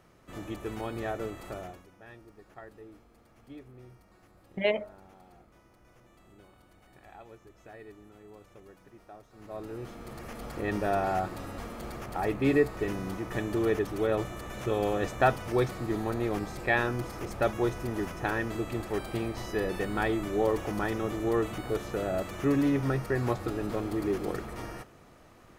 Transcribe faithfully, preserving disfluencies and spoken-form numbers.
to get the money out of uh, the bank with the card they give me. And, uh, you know, I was excited. You know, it was over three thousand dollars, and uh, I did it, and you can do it as well. So stop wasting your money on scams. Stop wasting your time looking for things uh, that might work or might not work, because uh, truly, my friend, most of them don't really work.